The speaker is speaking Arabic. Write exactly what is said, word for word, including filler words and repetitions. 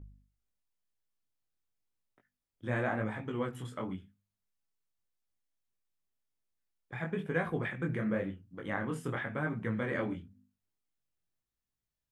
لا لا، انا بحب الوايت صوص قوي. بحب الفراخ وبحب الجمبري، ب- يعني بص بحبها بالجمبري قوي.